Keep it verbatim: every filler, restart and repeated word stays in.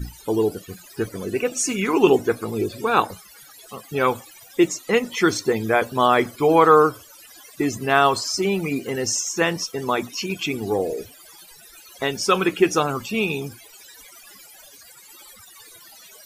a little bit differently. They get to see you a little differently as well. Uh, you know, it's interesting that my daughter is now seeing me in a sense in my teaching role. And some of the kids on her team